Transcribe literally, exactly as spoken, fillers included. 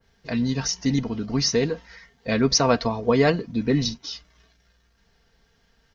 à l'Université libre de Bruxelles et à l'Observatoire royal de Belgique.